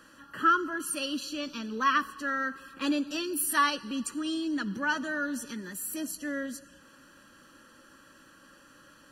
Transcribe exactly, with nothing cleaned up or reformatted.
conversation and laughter and an insight between the brothers and the sisters